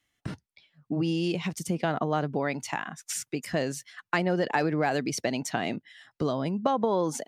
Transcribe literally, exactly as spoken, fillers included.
we have to take on a lot of boring tasks, because I know that I would rather be spending time blowing bubbles